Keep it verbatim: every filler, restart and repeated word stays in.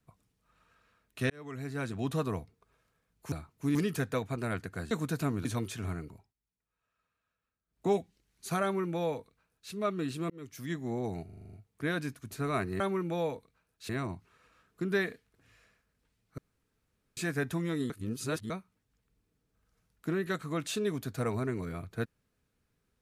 개혁을 해제하지 못하도록 군인이 됐다고 판단할 때까지 구태타입니다. 정치를 하는 거. 꼭 사람을 뭐 십만 명, 이십만 명 죽이고 그래야지 구태타가 아니에요. 사람을 뭐 해요. 근데 대통령이 인사가 그러니까 그걸 친위 구태타라고 하는 거예요.